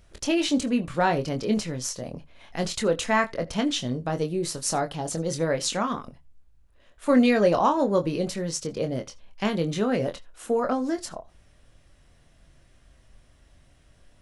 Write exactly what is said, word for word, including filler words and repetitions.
reputation to be bright and interesting, and to attract attention by the use of sarcasm is very strong. For nearly all will be interested in it and enjoy it for a little.